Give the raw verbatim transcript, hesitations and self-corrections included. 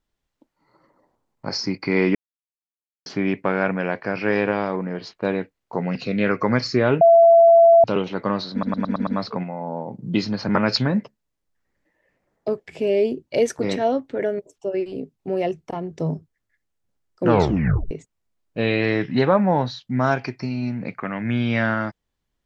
Así que yo decidí pagarme la carrera universitaria como ingeniero comercial. Tal vez la conoces más, más, más- más como Business and Management. Ok, he Eh, escuchado, pero no estoy muy al tanto. Como es. eh, Llevamos marketing, economía.